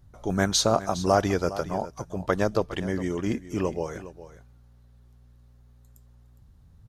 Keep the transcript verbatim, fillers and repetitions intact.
Comença amb l'ària de tenor acompanyat del primer violí i l'oboè.